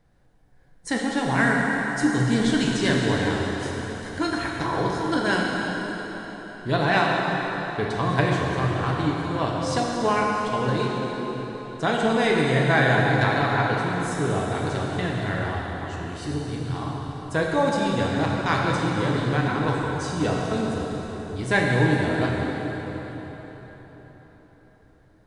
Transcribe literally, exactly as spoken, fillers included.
再说这玩意儿就搁电视里见过呀，搁哪儿倒腾的呢？原来啊，这长海手上拿着一颗香瓜炒雷。咱说那个年代呀，你打仗打个军刺啊，打个小片片啊，属于稀松平常。再高级一点的大哥级别的，一般拿个火器啊、喷子。你再牛一点的，